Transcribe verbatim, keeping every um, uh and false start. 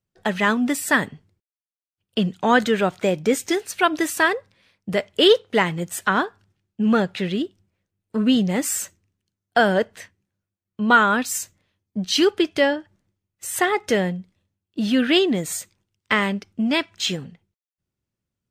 around the Sun. In order of their distance from the Sun, the eight planets are Mercury, Venus, Earth, Mars, Jupiter, Saturn, Uranus, and Neptune.